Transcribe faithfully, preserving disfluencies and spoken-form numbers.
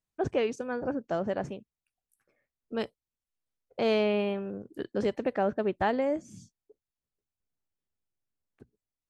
los que he visto me han resultado ser así. Me- em, los siete pecados capitales,